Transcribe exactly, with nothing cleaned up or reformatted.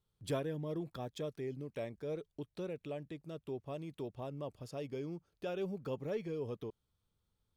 જ્યારે અમારું કાચા તેલનું ટેન્કર ઉત્તર એટલાન્ટિકના તોફાની તોફાનમાં ફસાઈ ગયું ત્યારે હું ગભરાઈ ગયો હતો.